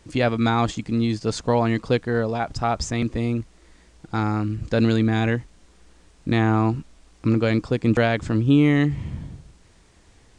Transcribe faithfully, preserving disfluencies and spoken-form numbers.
If you have a mouse, you can use the scroll on your clicker. A laptop, same thing. Um, doesn't really matter. Now I'm going to go ahead and click and drag from here.